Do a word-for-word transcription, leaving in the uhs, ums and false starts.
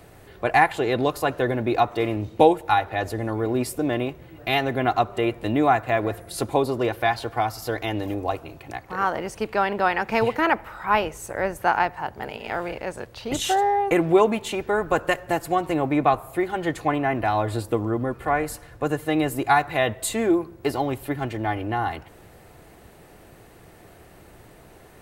But actually, it looks like they're going to be updating both iPads. They're going to release the Mini, and they're going to update the new iPad with supposedly a faster processor and the new Lightning connector. Wow, they just keep going and going. Okay, what kind of price is the iPad Mini? Are we, is it cheaper? It will be cheaper, but that, that's one thing. It'll be about three hundred twenty-nine dollars is the rumored price. But the thing is, the iPad two is only three hundred ninety-nine dollars.